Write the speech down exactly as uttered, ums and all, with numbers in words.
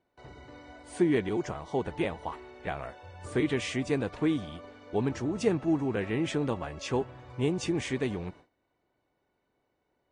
岁月流转后的变化。然而，随着时间的推移，我们逐渐步入了人生的晚秋，年轻时的勇